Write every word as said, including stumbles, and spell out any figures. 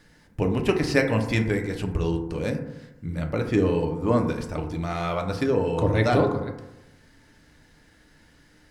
Por mucho que sea consciente de que es un producto, ¿eh? Me ha parecido... Bueno, esta última banda ha sido... Correcto, brutal. correcto.